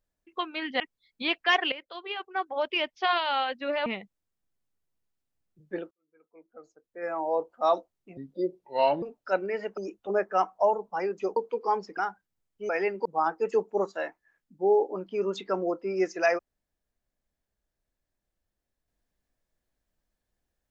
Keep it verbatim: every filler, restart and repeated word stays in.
को मिल जाए, ये कर ले तो भी अपना बहुत ही अच्छा जो है। बिल्कुल बिल्कुल कर सकते हैं। और काम इनकी काम करने से पहले तुम्हें काम, और भाई जो तो काम सिखा कि पहले इनको वहां के जो पुरुष है वो उनकी रुचि कम होती है ये सिलाई